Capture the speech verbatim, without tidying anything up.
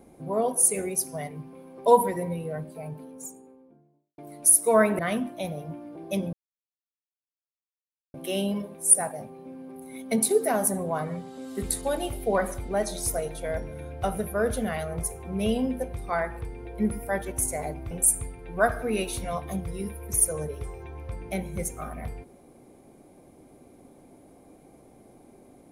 World Series win over the New York Yankees, scoring the ninth inning in Game seven. In two thousand one, the twenty-fourth legislature of the Virgin Islands named the park in Frederiksstad's recreational and youth facility in his honor.